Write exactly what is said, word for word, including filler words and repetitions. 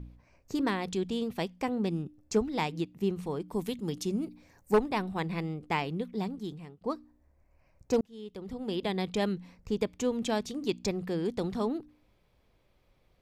Khi mà Triều Tiên phải căng mình chống lại dịch viêm phổi covid mười chín, vốn đang hoành hành tại nước láng giềng Hàn Quốc. Trong khi Tổng thống Mỹ Donald Trump thì tập trung cho chiến dịch tranh cử Tổng thống.